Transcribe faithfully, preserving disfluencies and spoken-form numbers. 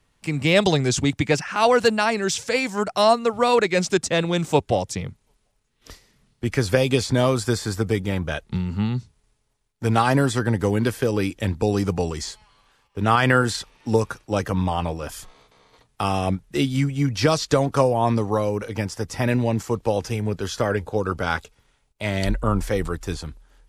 in gambling this week because how are the Niners favored on the road against a ten-win football team? Because Vegas knows this is the big game bet. Mm-hmm. The Niners are going to go into Philly and bully the bullies. The Niners look like a monolith. Um, you you just don't go on the road against a ten and one football team with their starting quarterback and earn favoritism.